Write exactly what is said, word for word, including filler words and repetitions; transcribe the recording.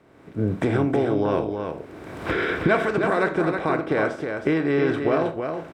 down below. Now for the product of the podcast, it is, well,